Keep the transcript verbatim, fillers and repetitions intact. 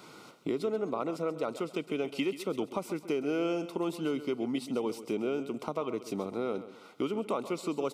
예전에는 많은 사람들이 안철수 대표에 대한 기대치가 높았을 때는 토론 실력이 그게 못 미친다고 했을 때는 좀 타박을 했지만은 요즘은 또 안철수 후보가